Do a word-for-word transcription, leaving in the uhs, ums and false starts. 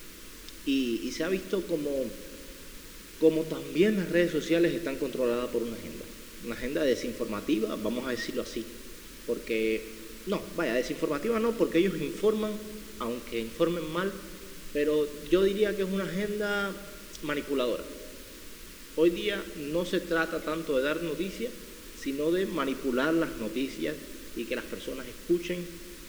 Y, y se ha visto como, como también las redes sociales están controladas por una agenda. Una agenda desinformativa, vamos a decirlo así. Porque, no, vaya, desinformativa no, porque ellos informan, aunque informen mal, pero yo diría que es una agenda manipuladora. Hoy día no se trata tanto de dar noticias, sino de manipular las noticias y que las personas escuchen